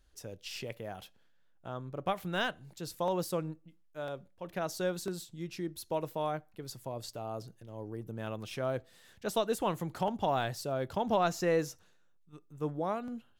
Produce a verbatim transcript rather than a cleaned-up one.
to check out. Um, but apart from that, just follow us on uh, podcast services, YouTube, Spotify. Give us a five stars and I'll read them out on the show. Just like this one from Compy. So Compy says, the one